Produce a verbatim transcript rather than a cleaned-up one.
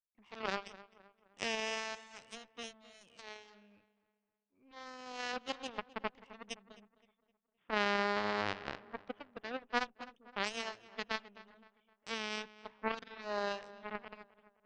كان حلو أوي. آآ إيه تاني، آمم ما برج العجيبة كان حلو جدًا. ف باتفق بطريقة كانت واقعية زيادة عن اللزوم آآ في حوار النهرجانات.